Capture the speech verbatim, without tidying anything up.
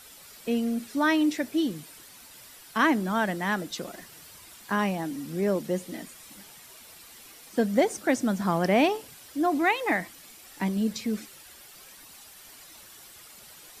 In flying trapeze, I'm not an amateur. I am real business. So this Christmas holiday, no brainer. I need to